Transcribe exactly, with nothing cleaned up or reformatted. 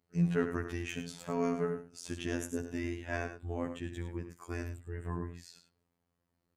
Interpretations, however, suggest that they had more to do with clan rivalries.